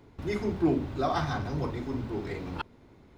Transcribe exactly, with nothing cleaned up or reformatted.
นี่คุณปลูกแล้วอาหารทั้งหมดนี่คุณปลูกเอง